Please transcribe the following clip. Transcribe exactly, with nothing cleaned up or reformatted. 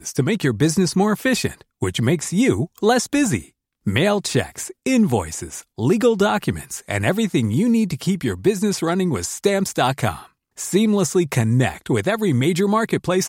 to make your business more efficient, which makes you less busy. Mail checks, invoices, legal documents, and everything you need to keep your business running with Stamps dot com. Seamlessly connect with every major marketplace